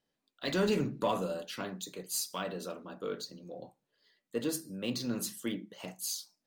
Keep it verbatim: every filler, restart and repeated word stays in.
I don't even bother trying to get spiders out of my boat anymore. They're just maintenance-free pets.